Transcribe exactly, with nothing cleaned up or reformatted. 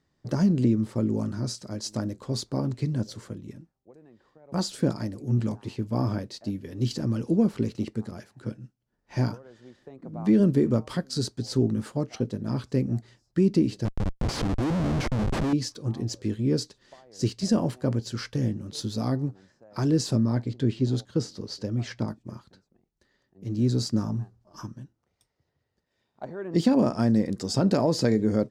dein Leben verloren hast, als deine kostbaren Kinder zu verlieren. Was für eine unglaubliche Wahrheit, die wir nicht einmal oberflächlich begreifen können. Herr, während wir über praxisbezogene Fortschritte nachdenken, bete ich darum, dass du jeden Menschen befähigst und inspirierst, sich dieser Aufgabe zu stellen und zu sagen, alles vermag ich durch Jesus Christus, der mich stark macht. In Jesus' Namen. Amen. Ich habe eine interessante Aussage gehört,